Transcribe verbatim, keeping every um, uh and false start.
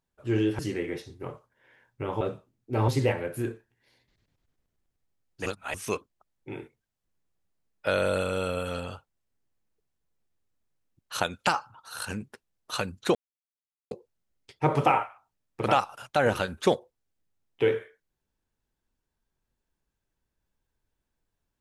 就是鸡的一个形状，然后然后是两个字，两个字，嗯，呃，很大，很很重，它不大不大，不大，但是很重。对，